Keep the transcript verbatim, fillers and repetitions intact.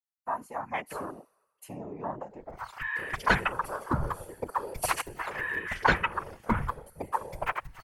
发现还挺挺有用的，对吧？对，这个正常的学科其实